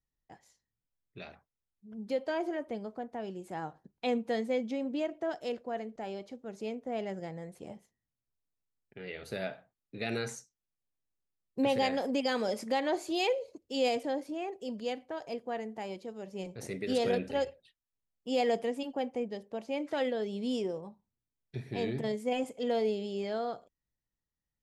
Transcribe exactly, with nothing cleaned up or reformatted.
Claro. Yo todo eso lo tengo contabilizado. Entonces yo invierto el cuarenta y ocho por ciento de las ganancias. Eh, o sea, ganas, o Me gano, sea, digamos, gano cien y de esos cien invierto el cuarenta y ocho por así ciento empiezas y el otro, cuarenta y ocho. y el otro cincuenta y dos por ciento lo divido. Ujú. Entonces lo divido